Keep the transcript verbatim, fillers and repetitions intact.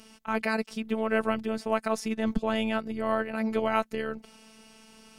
I got to keep doing whatever I'm doing so like I'll see them playing out in the yard and I can go out there and